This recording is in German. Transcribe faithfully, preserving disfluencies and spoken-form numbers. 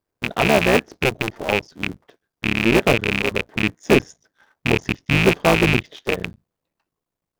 ein Allerweltsberuf ausübt, wie Lehrerin oder Polizist, muss sich diese Frage nicht stellen.